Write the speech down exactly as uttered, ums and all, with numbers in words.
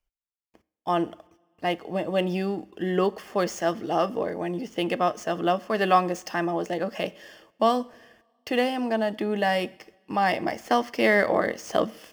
on, like, when, when you look for self-love, or when you think about self-love, for the longest time I was like, okay, well, today I'm gonna do like my my self-care or self